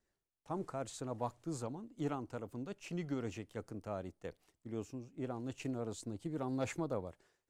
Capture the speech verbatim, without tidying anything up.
tam karşısına baktığı zaman İran tarafında Çin'i görecek yakın tarihte. Biliyorsunuz İran'la Çin arasındaki bir anlaşma da var.